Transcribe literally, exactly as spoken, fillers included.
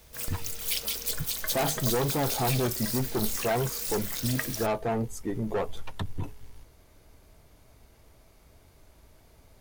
Fastensonntag handelt die Sicht des Zwangs vom Trieb Satans gegen Gott.